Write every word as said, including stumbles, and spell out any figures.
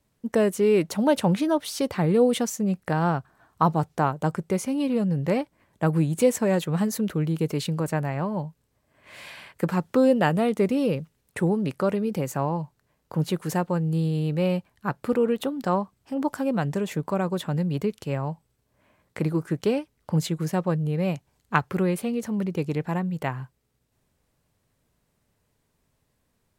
까지 정말 정신없이 달려오셨으니까 '아 맞다. 나 그때 생일이었는데?' 라고 이제서야 좀 한숨 돌리게 되신 거잖아요. 그 바쁜 나날들이 좋은 밑거름이 돼서 공칠구사 번님의 앞으로를 좀 더 행복하게 만들어줄 거라고 저는 믿을게요. 그리고 그게 공칠구사 번님의 앞으로의 생일 선물이 되기를 바랍니다.